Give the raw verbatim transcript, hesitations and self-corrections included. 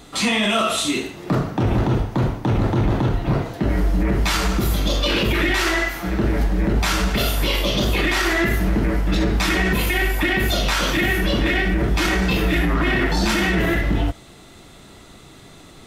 Tearing up shit.